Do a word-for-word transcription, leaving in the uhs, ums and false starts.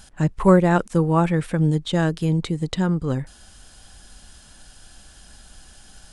I poured out the water from the jug into the tumbler.